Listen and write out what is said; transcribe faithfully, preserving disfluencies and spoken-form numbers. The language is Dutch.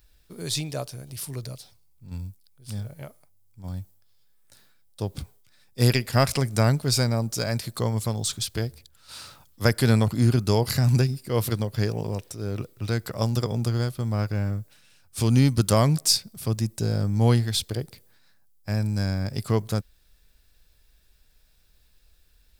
zien dat, die voelen dat. Mm. Dus, ja. Uh, ja. Mooi. Top. Erik, hartelijk dank. We zijn aan het eind gekomen van ons gesprek. Wij kunnen nog uren doorgaan, denk ik, over nog heel wat uh, leuke andere onderwerpen. Maar uh, voor nu bedankt voor dit uh, mooie gesprek. En uh, ik hoop dat